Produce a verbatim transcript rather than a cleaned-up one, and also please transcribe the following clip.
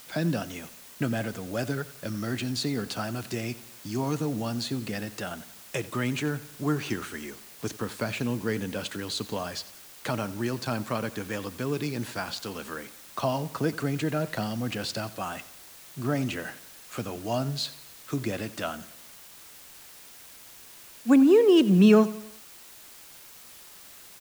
depend on you. No matter the weather, emergency, or time of day, you're the ones who get it done. At Grainger, we're here for you with professional-grade industrial supplies. Count on real-time product availability and fast delivery. Call, click Grainger dot com, or just stop by. Grainger, for the ones who get it done. When you need meal...